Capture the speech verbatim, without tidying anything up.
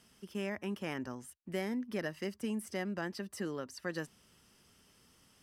care and candles. Then get a fifteen stem bunch of tulips for just